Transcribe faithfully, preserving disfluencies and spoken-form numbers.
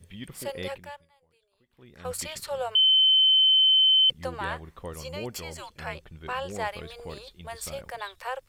beautiful egg quickly and you'll be able to code on more jobs and convert more of those quotes into sales.